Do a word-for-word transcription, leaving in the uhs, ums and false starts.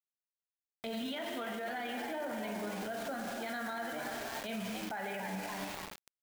Elías volvió a la isla donde encontró a su anciana madre en Palermo.